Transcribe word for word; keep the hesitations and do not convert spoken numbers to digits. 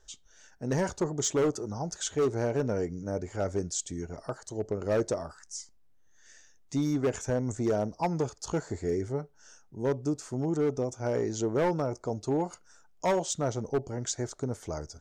En de hertog besloot een handgeschreven herinnering naar de gravin te sturen, achterop een ruite acht. Die werd hem via een ander teruggegeven, wat doet vermoeden dat hij zowel naar het kantoor als naar zijn opbrengst heeft kunnen fluiten.